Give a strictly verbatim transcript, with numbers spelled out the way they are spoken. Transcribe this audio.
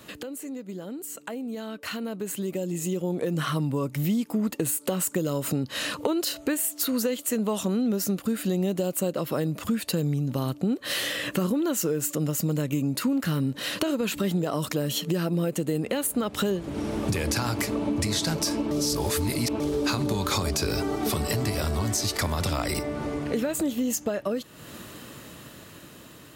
Dann ziehen wir Bilanz. Ein Jahr Cannabis-Legalisierung in Hamburg. Wie gut ist das gelaufen? Und bis zu sechzehn Wochen müssen Prüflinge derzeit auf einen Prüftermin warten. Warum das so ist und was man dagegen tun kann, darüber sprechen wir auch gleich. Wir haben heute den ersten April. Der Tag, die Stadt, so viel Hamburg heute von N D R neunzig Komma drei. Ich weiß nicht, wie es bei euch